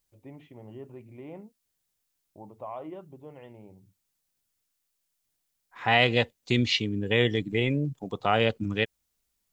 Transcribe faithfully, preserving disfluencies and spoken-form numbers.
بتمشي من غير رجلين وبتعيط بدون عينين. حاجة بتمشي من غير رجلين وبتعيط من غير